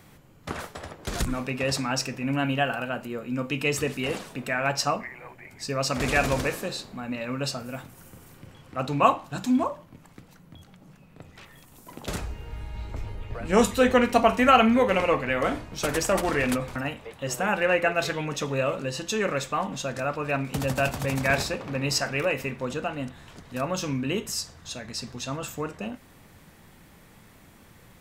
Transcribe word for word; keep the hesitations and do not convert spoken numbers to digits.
No piques más, que tiene una mira larga, tío. Y no piques de pie, pique agachado. Si vas a piquear dos veces. Madre mía, no le saldrá. ¿La ha tumbado? ¿La ha tumbado? Yo estoy con esta partida ahora mismo que no me lo creo, ¿eh? O sea, ¿qué está ocurriendo? Están arriba, hay que andarse con mucho cuidado. Les he hecho yo respawn, o sea, que ahora podrían intentar vengarse, venirse arriba y decir, pues yo también. Llevamos un blitz, o sea, que si pulsamos fuerte...